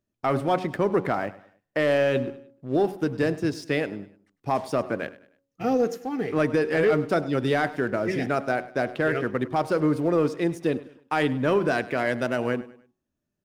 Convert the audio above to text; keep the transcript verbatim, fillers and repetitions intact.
I was watching Cobra Kai, and Wolf the Dentist Stanton pops up in it. Oh, that's funny. Like that, and I'm talking, you know, the actor does. Yeah. He's not that that character, yep. but he pops up. It was one of those instant, I know that guy, and then I went,